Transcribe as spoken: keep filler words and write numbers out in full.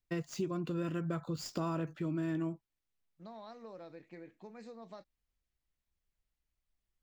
prezzi, quanto verrebbe a costare più o meno? No, allora, perché per come sono fatte